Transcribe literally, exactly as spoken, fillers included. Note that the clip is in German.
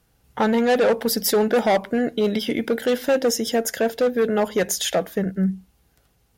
Anhänger der Opposition behaupten, ähnliche Übergriffe der Sicherheitskräfte würden auch jetzt stattfinden.